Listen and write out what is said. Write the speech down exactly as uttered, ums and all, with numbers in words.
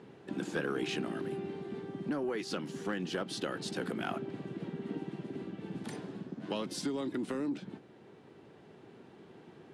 in the Federation Army. No way some fringe upstarts took him out. While it's still unconfirmed,